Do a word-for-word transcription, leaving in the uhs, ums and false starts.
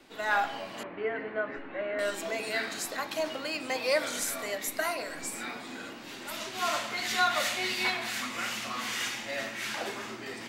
About the building upstairs, Meg Evers just, I can't believe Meg Evers just stay upstairs. You want a picture of a video?